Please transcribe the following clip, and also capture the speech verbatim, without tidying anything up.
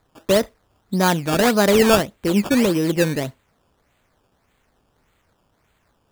Doctor, நான் வர வரையில பென்சில்ல எழுதுங்க.